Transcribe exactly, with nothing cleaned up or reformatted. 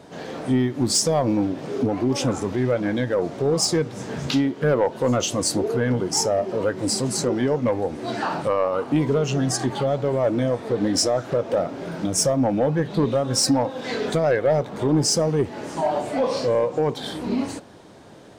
i uz stalnu mogućnost dobivanja njega u posjed i evo, konačno smo krenuli sa rekonstrukcijom i obnovom uh, i građevinskih radova, neophodnih zahvata na samom objektu, da bismo taj rad krunisali uh, od